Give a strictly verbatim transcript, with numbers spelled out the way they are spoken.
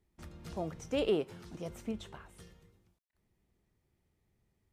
punkt de. Und jetzt viel Spaß!